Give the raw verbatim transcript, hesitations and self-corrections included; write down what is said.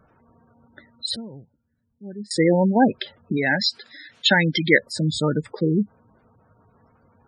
"So, what is Salem like?" he asked, trying to get some sort of clue.